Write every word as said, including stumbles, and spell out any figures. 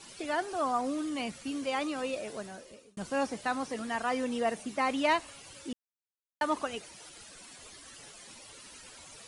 Llegando a un eh, fin de año, hoy, eh, bueno, eh, nosotros estamos en una radio universitaria y estamos con